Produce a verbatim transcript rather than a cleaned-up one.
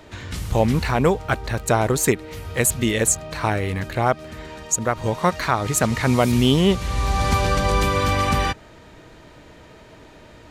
ผมฐานุอัฏฐจารุสิทธิ์ เอส บี เอส ไทยนะครับสำหรับหัวข้อข่าวที่สำคัญวันนี้